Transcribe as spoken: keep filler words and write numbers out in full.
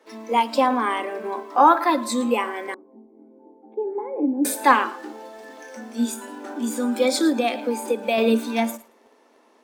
La chiamarono Oca Giuliana. Che male non sta? Vi, vi sono piaciute queste belle filastrocche?